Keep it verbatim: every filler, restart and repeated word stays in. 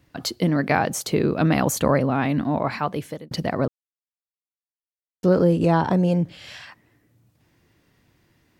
in regards to a male storyline or how they fit into that relationship. Absolutely, yeah. I mean,